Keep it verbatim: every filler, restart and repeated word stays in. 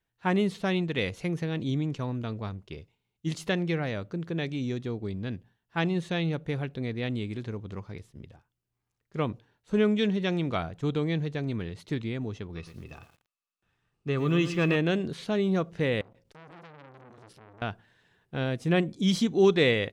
한인 수산인들의 생생한 이민 경험담과 함께 일치 단결하여 끈끈하게 이어져 오고 있는 한인 수산인협회 활동에 대한 얘기를 들어보도록 하겠습니다. 그럼 손영준 회장님과 조동현 회장님을 스튜디오에 모셔보겠습니다. 네, 오늘 이 시간에는 수산인협회 어, 지난 이십오 대